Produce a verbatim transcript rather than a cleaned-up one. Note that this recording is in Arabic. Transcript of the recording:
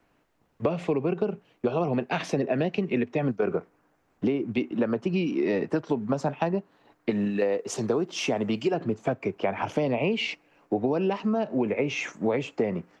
بافلو برجر يعتبر هو من احسن الاماكن اللي بتعمل برجر. ليه؟ ب... لما تيجي آه، تطلب مثلا حاجه، ال- السندوتش يعني بيجي لك متفكك، يعني حرفيا عيش وجواه اللحمه والعيش وعيش تاني.